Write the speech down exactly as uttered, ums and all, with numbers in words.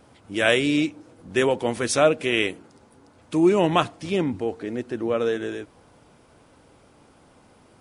Y ahí debo confesar que tuvimos más tiempo que en este lugar de... de